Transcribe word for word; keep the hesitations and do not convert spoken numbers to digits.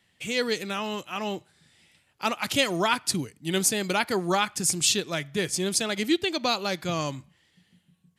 hear it and I don't, I don't, I don't, I can't rock to it. You know what I'm saying? But I could rock to some shit like this. You know what I'm saying? Like if you think about like, um,